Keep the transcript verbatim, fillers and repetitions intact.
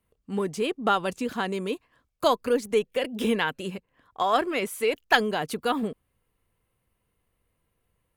مجھے باورچی خانے میں کاکروچ دیکھ کر گھن آتی ہے اور میں اس سے تنگ آ چکا ہوں۔